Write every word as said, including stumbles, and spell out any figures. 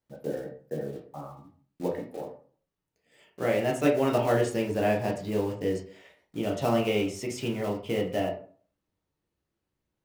that they're they're um, looking for. Right, and that's like one of the hardest things that I've had to deal with is, you know, telling a sixteen year old kid that